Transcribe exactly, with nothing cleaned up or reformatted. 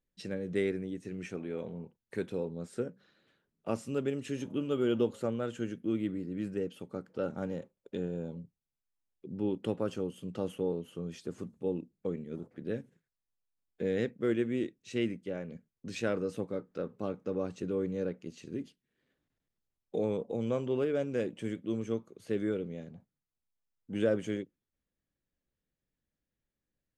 için hani değerini yitirmiş oluyor onun kötü olması. Aslında benim çocukluğum da böyle doksanlar çocukluğu gibiydi. Biz de hep sokakta hani e, bu topaç olsun, taso olsun işte futbol oynuyorduk bir de. E, hep böyle bir şeydik yani. Dışarıda, sokakta, parkta, bahçede oynayarak geçirdik. O, ondan dolayı ben de çocukluğumu çok seviyorum yani. Güzel bir çocuk.